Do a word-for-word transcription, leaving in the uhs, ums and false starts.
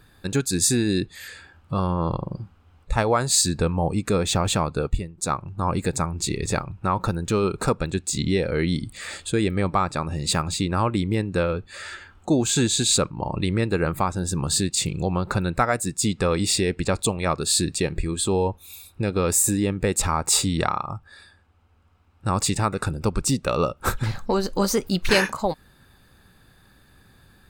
就只是呃台湾史的某一个小小的篇章，然后一个章节这样，然后可能就课本就几页而已，所以也没有办法讲得很详细，然后里面的故事是什么，里面的人发生什么事情，我们可能大概只记得一些比较重要的事件，比如说那个私烟被查气啊，然后其他的可能都不记得了。我我是一片空。